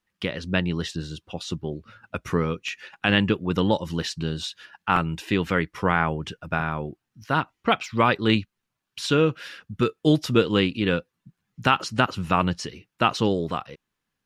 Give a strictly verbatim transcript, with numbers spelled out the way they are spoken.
get as many listeners as possible approach and end up with a lot of listeners and feel very proud about that, perhaps rightly so. But ultimately, you know, that's that's vanity. That's all that is.